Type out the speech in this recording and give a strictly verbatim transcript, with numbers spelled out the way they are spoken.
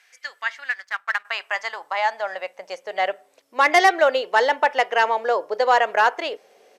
పశువులను చంపడంపై ప్రజలు భయాందోళన వ్యక్తం చేస్తున్నారు. మండలంలోని వల్లంపట్ల గ్రామంలో బుధవారం రాత్రి